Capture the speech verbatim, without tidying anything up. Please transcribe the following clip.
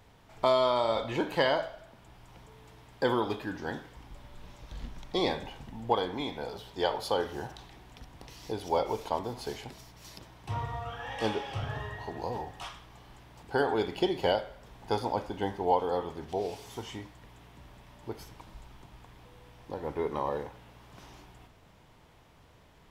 Uh, does your cat ever lick your drink? And what I mean is the outside here is wet with condensation. And hello. Apparently the kitty cat doesn't like to drink the water out of the bowl, so she licks the... Not gonna do it now, are you?